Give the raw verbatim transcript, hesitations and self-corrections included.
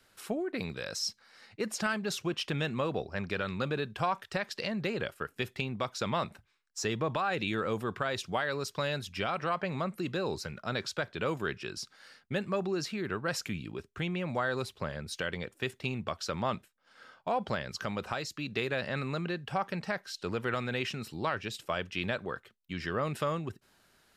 forwarding this. It's time to switch to Mint Mobile and get unlimited talk, text, and data for fifteen bucks a month. Say bye-bye to your overpriced wireless plans, jaw-dropping monthly bills, and unexpected overages. Mint Mobile is here to rescue you with premium wireless plans starting at fifteen bucks a month. All plans come with high-speed data and unlimited talk and text delivered on the nation's largest five G network. Use your own phone with